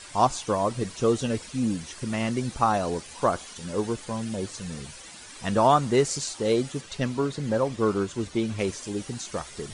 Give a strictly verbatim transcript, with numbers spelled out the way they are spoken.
Ostrog had chosen a huge, commanding pile of crushed and overthrown masonry, and on this a stage of timbers and metal girders was being hastily constructed.